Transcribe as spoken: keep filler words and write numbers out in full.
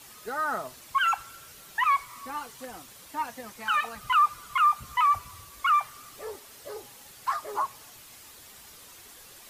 Girl. Talk to him. Talk to him, cowboy.